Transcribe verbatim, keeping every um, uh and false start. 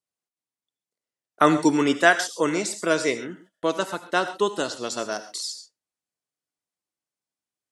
En comunitats on és present pot afectar totes les edats.